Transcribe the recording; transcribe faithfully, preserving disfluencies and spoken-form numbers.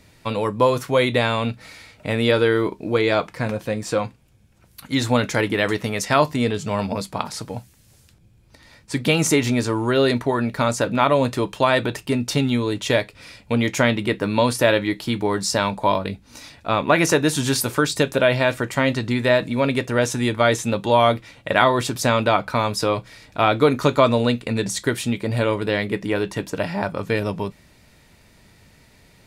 or both way down and the other way up kind of thing. So you just want to try to get everything as healthy and as normal as possible. So gain staging is a really important concept, not only to apply, but to continually check when you're trying to get the most out of your keyboard's sound quality. Um, like I said, this was just the first tip that I had for trying to do that. You want to get the rest of the advice in the blog at our worship sound dot com. So uh, go ahead and click on the link in the description. You can head over there and get the other tips that I have available.